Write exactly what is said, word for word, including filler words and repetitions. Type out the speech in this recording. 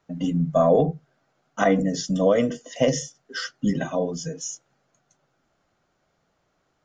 den Bau eines neuen Festspielhauses.